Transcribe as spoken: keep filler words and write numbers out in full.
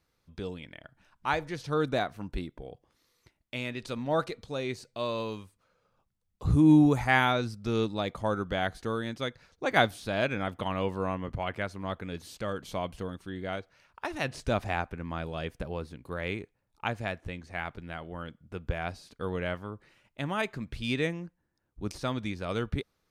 billionaire. I've just heard that from people. And it's a marketplace of who has the like harder backstory. And it's like, like I've said, and I've gone over on my podcast, I'm not going to start sob storying for you guys. I've had stuff happen in my life that wasn't great. I've had things happen that weren't the best or whatever. Am I competing with some of these other people?